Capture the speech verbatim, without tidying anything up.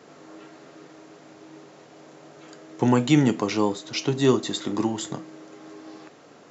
помоги мне пожалуйста что делать если грустно